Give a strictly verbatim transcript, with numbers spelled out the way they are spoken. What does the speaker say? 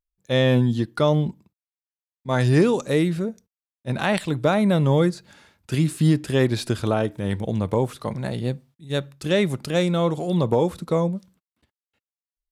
En je kan maar heel even en eigenlijk bijna nooit drie, vier trades tegelijk nemen om naar boven te komen. Nee, je hebt, je hebt trade voor trade nodig om naar boven te komen.